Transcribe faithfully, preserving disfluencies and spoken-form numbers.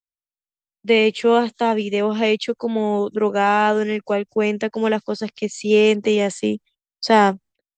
De hecho, hasta videos ha hecho como drogado en el cual cuenta como las cosas que siente y así. O sea,